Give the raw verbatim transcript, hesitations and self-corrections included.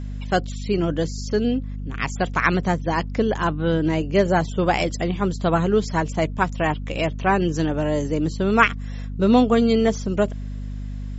ሕፈት ሲኖዶስን ንዓሰርተ ዓመታት ዝኣክል ኣብ ናይ ገዛ ሱባኤ ጸኒሖም ዝተባህሉ ሳልሳይ ፓትርያርክ ኤርትራን ዝነበረ ዘይምስምማዕ ብመንጎኝነት ስምረት